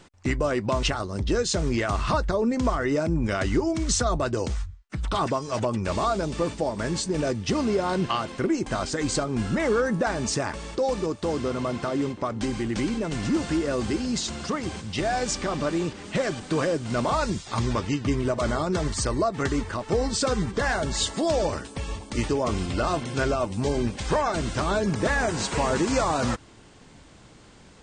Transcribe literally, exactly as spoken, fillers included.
Iba-ibang challenges ang ihahataw ni Marian ngayong Sabado. Kabang-abang naman ang performance nila Julian at Rita sa isang mirror dance act. Todo-todo naman tayong pabibilibin ng U P L D Street Jazz Company. Head-to-head naman ang magiging labanan ng celebrity couple sa dance floor. Ito ang love na love mong primetime dance party on